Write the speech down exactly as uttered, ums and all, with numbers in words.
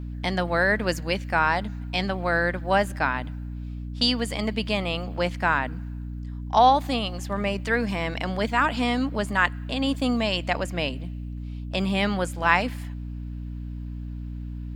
And the Word was with God, and the Word was God. He was in the beginning with God. All things were made through him, and without him was not anything made that was made. In him was life,